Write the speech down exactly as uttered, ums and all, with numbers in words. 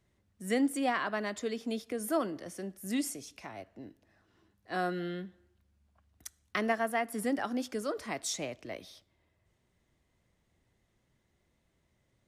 sind sie ja aber natürlich nicht gesund. Es sind Süßigkeiten. Ähm, andererseits, sie sind auch nicht gesundheitsschädlich.